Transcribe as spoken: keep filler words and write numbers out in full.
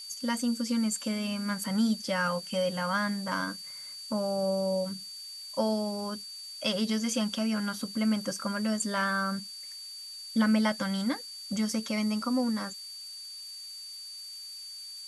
las infusiones que de manzanilla o que de lavanda o, o eh, ellos decían que había unos suplementos como lo es la, la melatonina. Yo sé que venden como unas